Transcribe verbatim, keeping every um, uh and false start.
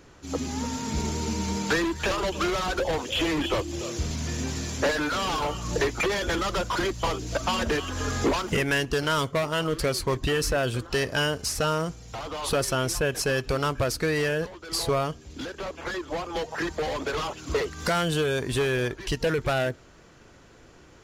the eternal blood of Jesus. And now, again, another creep was added. Et maintenant, encore un autre estropié s'est ajouté, un cent soixante-sept. C'est étonnant parce que hier soir, quand je, je quittais le, par,